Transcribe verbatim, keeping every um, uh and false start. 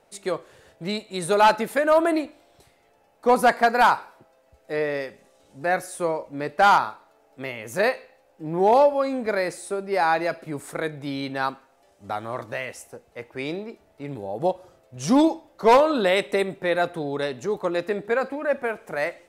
rischio di isolati fenomeni. Cosa accadrà? Eh, verso metà mese, nuovo ingresso di aria più freddina da nord-est e quindi di nuovo giù con le temperature, giù con le temperature per tre